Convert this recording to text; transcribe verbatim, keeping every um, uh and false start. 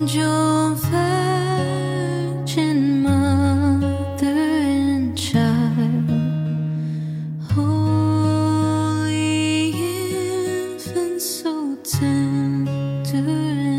Angel Virgin Mother and Child, Holy Infant so tender.